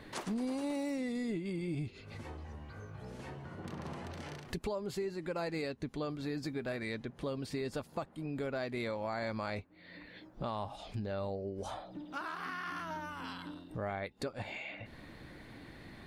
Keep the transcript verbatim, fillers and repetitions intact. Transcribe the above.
Diplomacy is a good idea. Diplomacy is a good idea. Diplomacy is a fucking good idea. Why am I... Oh, no. Ah! Right. Don't...